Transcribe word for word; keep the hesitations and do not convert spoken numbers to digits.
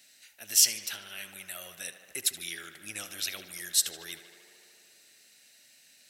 At the same time, we know that it's weird. We know there's like a weird story